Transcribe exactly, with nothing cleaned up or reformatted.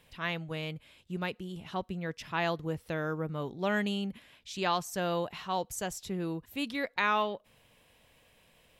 time when you might be helping your child with their remote learning. She also helps us to figure out